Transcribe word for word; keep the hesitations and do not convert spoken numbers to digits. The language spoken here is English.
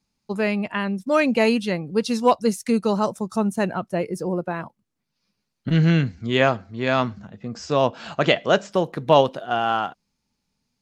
and more engaging, which is what this Google Helpful Content update is all about. Mm-hmm. Yeah, yeah, I think so. Okay, let's talk about uh,